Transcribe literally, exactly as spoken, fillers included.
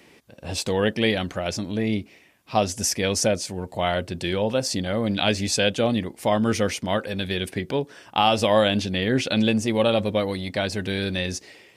historically and presently has the skill sets required to do all this, you know. And as you said, John, you know, farmers are smart, innovative people, as are engineers. And Lindsay, what I love about what you guys are doing is